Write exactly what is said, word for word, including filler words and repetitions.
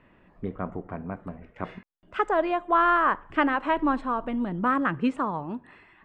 มีความผูกพันมากมายครับถ้าจะเรียกว่าคณะแพทย์มช.เป็นเหมือนบ้านหลังที่สอง